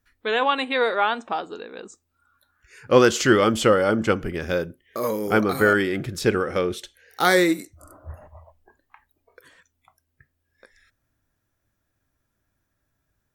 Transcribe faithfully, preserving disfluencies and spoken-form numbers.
But I want to hear what Ron's positive is. Oh, that's true. I'm sorry. I'm jumping ahead. Oh, I'm a very uh, inconsiderate host. I...